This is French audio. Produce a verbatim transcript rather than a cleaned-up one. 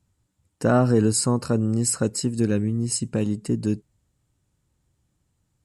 Tar est le centre administratif de la municipalité de